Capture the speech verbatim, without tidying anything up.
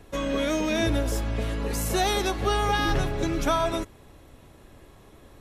We're winners. They say that we're out of control.